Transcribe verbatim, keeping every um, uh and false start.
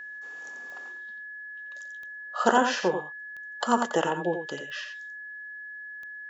Хорошо. Как ты работаешь?